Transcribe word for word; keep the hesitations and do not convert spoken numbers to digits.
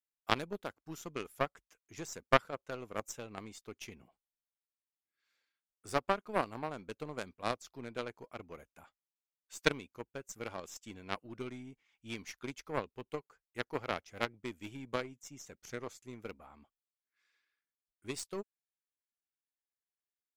Anebo tak působil fakt, že se pachatel vracel na místo činu. Zaparkoval na malém betonovém plácku nedaleko arboreta. Strmý kopec vrhal stín na údolí, jímž kličkoval potok jako hráč rugby vyhýbající se přerostlým vrbám. Vystoupil